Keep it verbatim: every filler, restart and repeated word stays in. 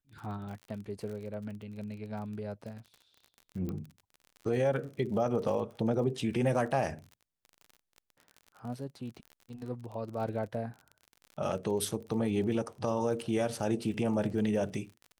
हाँ, टेम्परेचर वगैरह मेंटेन करने के काम भी आता है। हम्म। तो यार एक बात बताओ, तुम्हें कभी चींटी ने काटा है? हाँ सर, चींटी ने तो बहुत बार काटा है। अ, तो उस वक्त तुम्हें ये भी लगता होगा कि यार सारी चींटियां मर क्यों नहीं जाती।